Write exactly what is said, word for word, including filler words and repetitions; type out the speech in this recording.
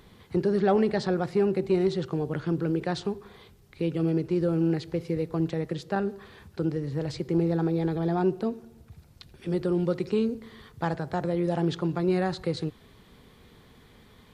Entonces la única salvación que tienes es, como por ejemplo en mi caso, que yo me he metido en una especie de concha de cristal, donde desde las siete y media de la mañana que me levanto, me meto en un botiquín para tratar de ayudar a mis compañeras que se...